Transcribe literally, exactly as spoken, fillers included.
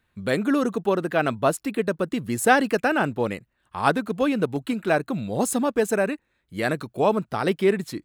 பெங்களூருக்கு போறதுக்கான பஸ் டிக்கெட்ட பத்தி விசாரிக்க தான் நான் போனேன், அதுக்கு போய் அந்த புக்கிங் கிளார்க் மோசமா பேசுறாரு, எனக்கு கோவம் தலைக்கேறிடுச்சு.